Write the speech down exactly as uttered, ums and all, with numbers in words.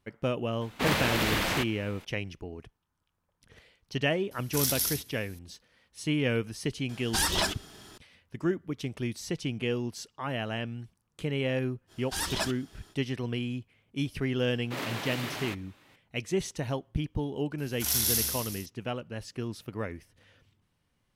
Eric Birtwell, co-founder and C E O of Changeboard. Today, I'm joined by Chris Jones, C E O of the City and Guilds Group. The group, which includes City and Guilds, I L M, Kineo, the Oxford Group, Digital Me, E three Learning and Gen two, exists to help people, organisations and economies develop their skills for growth.